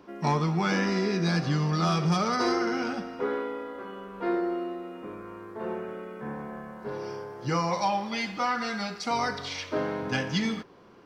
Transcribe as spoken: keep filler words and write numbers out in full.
or the way that you love her. You're only burning a torch that you